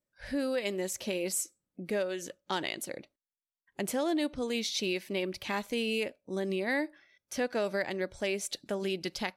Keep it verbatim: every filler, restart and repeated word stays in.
who in this case goes unanswered. Until a new police chief named Kathy Lanier took over and replaced the lead detective